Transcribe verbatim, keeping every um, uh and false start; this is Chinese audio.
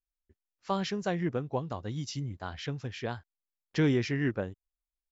发生在日本广岛的一起女大生分尸案，这也是日本